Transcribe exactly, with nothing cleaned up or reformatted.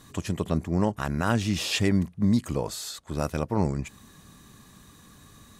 ottocentottantuno a Nagy Szemmiklós, scusate la pronuncia.